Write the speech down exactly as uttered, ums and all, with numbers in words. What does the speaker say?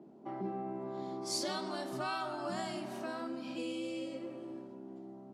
somewhere far away from here.